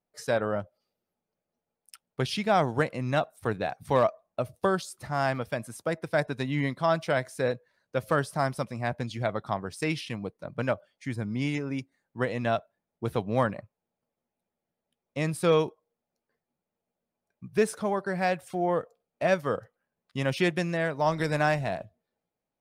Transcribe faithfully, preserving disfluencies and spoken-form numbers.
cetera. But she got written up for that, for a, a first-time offense, despite the fact that the union contract said the first time something happens, you have a conversation with them. But no, she was immediately written up with a warning. And so this coworker had forever, you know, she had been there longer than I had.